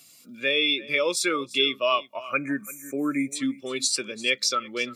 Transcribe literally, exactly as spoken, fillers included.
They they also gave up one hundred forty-two points to the Knicks on win